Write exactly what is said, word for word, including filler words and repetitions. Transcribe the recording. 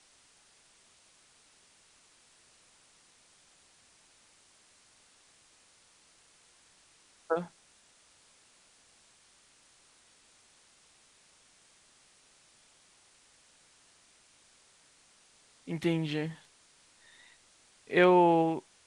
Hã. Entendi. Eu